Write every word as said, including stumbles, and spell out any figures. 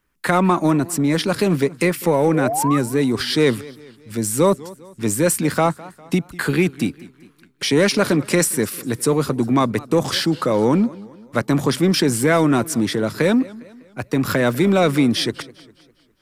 כמה הון עצמי יש לכם ואיפה ההון העצמי הזה יושב. וזאת, וזה סליחה, טיפ קריטי. כשיש לכם כסף, לצורך הדוגמה, בתוך שוק ההון, ואתם חושבים שזה ההון העצמי שלכם, אתם חייבים להבין ש...